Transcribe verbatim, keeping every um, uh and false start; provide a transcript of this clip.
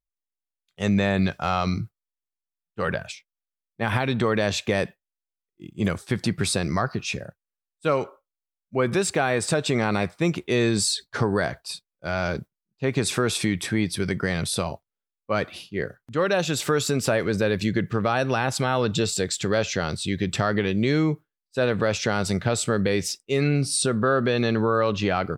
and then um, DoorDash. Now, how did DoorDash get, you know, fifty percent market share? So what this guy is touching on, I think, is correct. Uh, take his first few tweets with a grain of salt. But here, DoorDash's first insight was that if you could provide last mile logistics to restaurants, you could target a new set of restaurants and customer base in suburban and rural geography.